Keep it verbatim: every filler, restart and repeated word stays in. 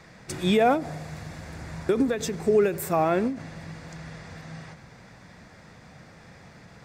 Ihr irgendwelche Kohle zahlen,